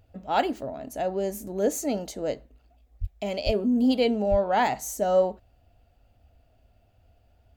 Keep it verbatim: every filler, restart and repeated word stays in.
body for once. I was listening to it and it needed more rest. So